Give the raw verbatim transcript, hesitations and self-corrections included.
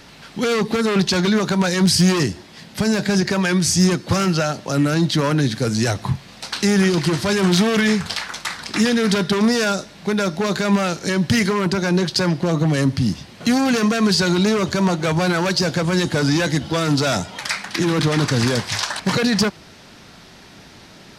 Wewe kwanza ulichaguliwa kama M C A. Fanya kazi kama M C A kwanza, wananchi waone kazi yako. Ili ukifanya vizuri, hiyo ndio utatumia kwenda kuwa kama M P kama unataka next time kuwa kama M P. Yule ambaye amechaguliwa kama gavana, wacha akafanye kazi yake kwanza ili watu waone kazi yake. Wakati